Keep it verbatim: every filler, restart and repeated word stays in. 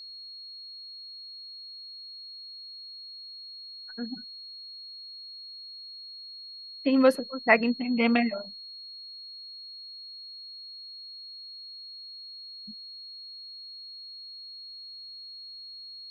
Uhum. Sim, você consegue entender melhor.